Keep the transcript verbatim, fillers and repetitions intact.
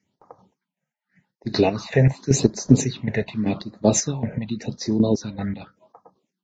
Die Glasfenster setzen sich mit der Thematik Wasser und Meditation auseinander.